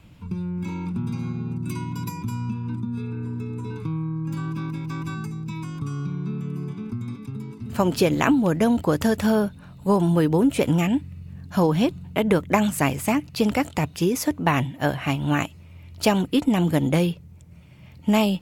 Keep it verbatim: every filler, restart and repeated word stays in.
Phòng triển lãm mùa đông của Thơ Thơ gồm mười bốn truyện ngắn, hầu hết đã được đăng rải rác trên các tạp chí xuất bản ở hải ngoại trong ít năm gần đây. Nay,